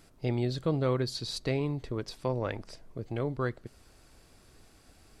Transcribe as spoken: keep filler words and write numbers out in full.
A musical note is sustained to its full length, with no break between.